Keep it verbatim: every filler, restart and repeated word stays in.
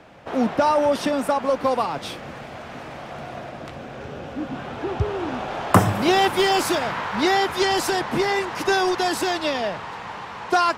Udało się zablokować. Nie wierzę, nie wierzę, piękne uderzenie. Tak